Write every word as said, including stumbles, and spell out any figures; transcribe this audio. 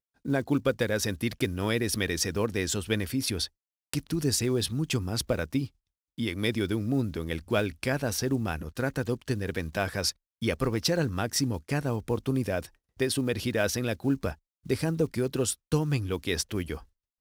La culpa te hará sentir que no eres merecedor de esos beneficios, que tu deseo es mucho más para ti. Y en medio de un mundo en el cual cada ser humano trata de obtener ventajas y aprovechar al máximo cada oportunidad, te sumergirás en la culpa, dejando que otros tomen lo que es tuyo.